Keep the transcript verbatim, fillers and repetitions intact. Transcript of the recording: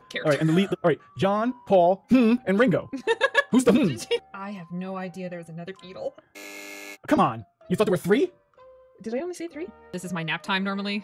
character. All right, and the lead. All right, John, Paul, hmm, and Ringo. Who's the hmm? I have no idea. There's another Beatle. Come on, you thought there were three? Did I only say three? This is my nap time normally.